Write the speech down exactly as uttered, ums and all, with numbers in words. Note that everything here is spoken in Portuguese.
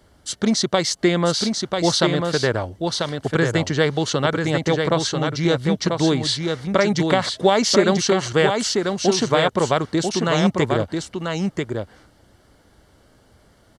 Os principais temas, Os principais orçamento, temas federal. orçamento federal. O presidente Jair Bolsonaro tem até o próximo dia vinte e dois para indicar quais serão seus vetos, ou se vai aprovar o texto na íntegra.